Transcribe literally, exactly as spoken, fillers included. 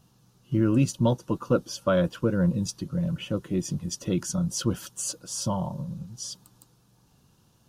He released multiple clips via Twitter and Instagram showcasing his takes on Swift's songs.